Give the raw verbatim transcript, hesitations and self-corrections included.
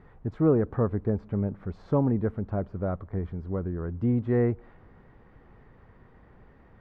It's really a perfect instrument for so many different types of applications, whether you're a D J,